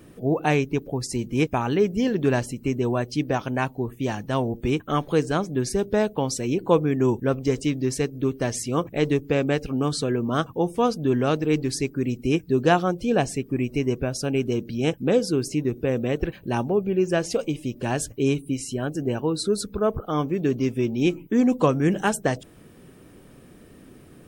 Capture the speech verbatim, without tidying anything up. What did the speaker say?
où a été procédé par l'édile de la cité de Ouachi, Bernard Kofi Adam Opé, en présence de ses pairs conseillers communaux. L'objectif de cette dotation est de permettre non seulement aux forces de l'ordre et de sécurité de garantir la sécurité des personnes et des biens, mais aussi de permettre la mobilisation efficace et efficiente des ressources propres en vue de devenir une commune à statut.